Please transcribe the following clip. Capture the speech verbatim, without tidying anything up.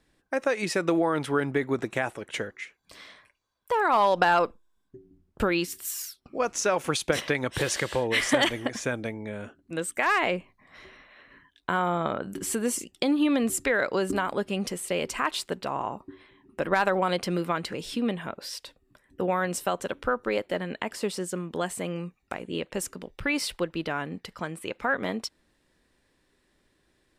I thought you said the Warrens were in big with the Catholic Church. They're all about priests. What self-respecting Episcopal is sending... sending uh... This guy. Uh, so this inhuman spirit was not looking to stay attached to the doll, but rather wanted to move on to a human host. The Warrens felt it appropriate that an exorcism blessing by the Episcopal priest would be done to cleanse the apartment.